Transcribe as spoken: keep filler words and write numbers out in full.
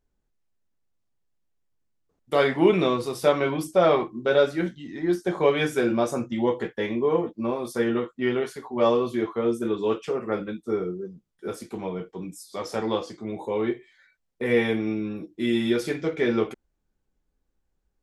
Algunos, o sea, me gusta, verás, yo, yo este hobby es el más antiguo que tengo, ¿no? O sea, yo, lo, yo lo he jugado los videojuegos de los ocho, realmente, de- de- así como de pues, hacerlo así como un hobby. Em, y yo siento que lo